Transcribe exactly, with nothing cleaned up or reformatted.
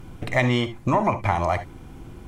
any normal panel. Like